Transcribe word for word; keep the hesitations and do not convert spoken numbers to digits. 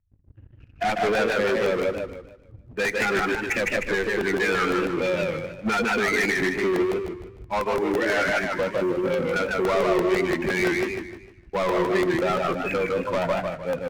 after that, uh, they kind of just kept, kept there sitting down and uh, not saying anything to us. Although we were asking questions uh, as to why we were being detained, why we were being stopped and showed them class.